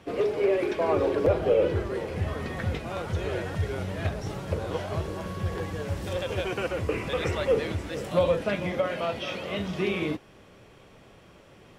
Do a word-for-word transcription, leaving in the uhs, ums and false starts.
fifty-eight final for Blackburn. Robert, thank you very much indeed.